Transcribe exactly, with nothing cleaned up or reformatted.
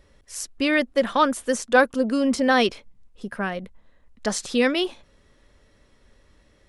"Spirit that haunts this dark lagoon tonight," he cried, "dost hear me?"